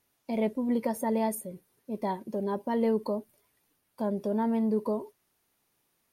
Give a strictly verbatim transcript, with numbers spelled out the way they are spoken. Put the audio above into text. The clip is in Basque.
Errepublikazalea zen, eta Donapaleuko kantonamenduko